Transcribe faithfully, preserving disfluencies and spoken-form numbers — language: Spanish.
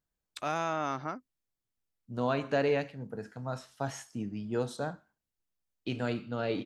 Ajá. No hay tarea que me parezca más fastidiosa y no hay, no hay